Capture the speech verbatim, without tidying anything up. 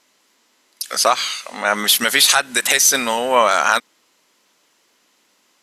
صح، ما مش مفيش حد تحس ان هو